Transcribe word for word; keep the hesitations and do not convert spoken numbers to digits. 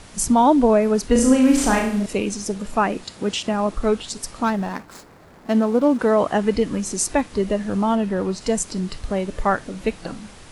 The small boy was busily reciting the phases of the fight, which now approached its climax, and the little girl evidently suspected that her monitor was destined to play the part of victim.